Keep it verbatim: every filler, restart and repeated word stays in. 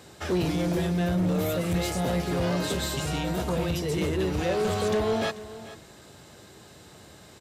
We remember a face like yours, just seem acquainted, and where was no